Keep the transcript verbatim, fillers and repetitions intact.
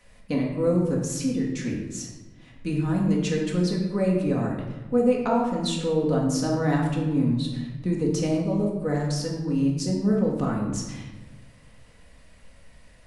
in a grove of cedar trees. Behind the church was a graveyard where they often strolled on summer afternoons through the tangle of grass and weeds and myrtle vines